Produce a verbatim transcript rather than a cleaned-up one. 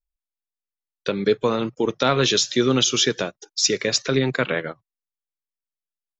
També poden portar la gestió d'una societat, si aquesta li encarrega.